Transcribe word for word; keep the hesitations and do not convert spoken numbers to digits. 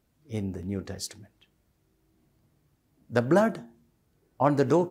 in the New Testament. The blood on the door